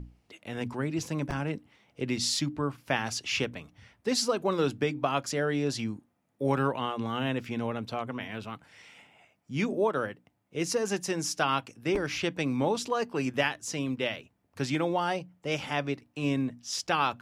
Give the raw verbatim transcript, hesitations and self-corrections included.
And the greatest thing about it, it is super fast shipping. This is like one of those big box areas you order online, if you know what I'm talking about, Amazon. You order it. It says it's in stock. They are shipping most likely that same day. Because you know why? They have it in stock